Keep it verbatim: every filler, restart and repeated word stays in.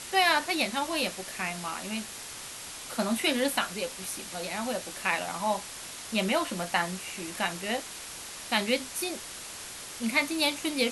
对啊，他演唱会也不开嘛，因为可能确实嗓子也不行了，演唱会也不开了，然后也没有什么单曲，感觉感觉今你看今年春节